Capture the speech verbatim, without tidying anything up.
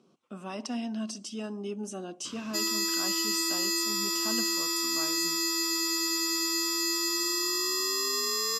Weiterhin hatte Dian neben seiner Tierhaltung reichlich Salz und Metalle vorzuweisen.